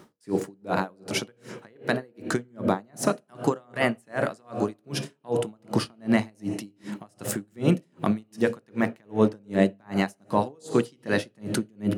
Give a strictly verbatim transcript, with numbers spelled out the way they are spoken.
jó fut be a hálózatosra. Ha éppen eléggé könnyű a bányászat, akkor a rendszer, az algoritmus automatikusan nehezíti azt a függvényt, amit gyakorlatilag meg kell oldania egy bányásznak ahhoz, hogy hitelesíteni tudjon egy